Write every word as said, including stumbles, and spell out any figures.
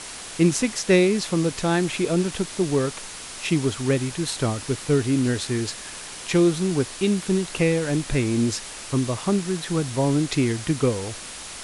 In six days from the time she undertook the work, she was ready to start with thirty nurses, chosen with infinite care and pains from the hundreds who had volunteered to go.